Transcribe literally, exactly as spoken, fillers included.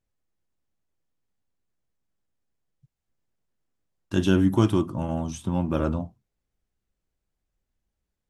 T'as déjà vu quoi, toi, en justement te baladant?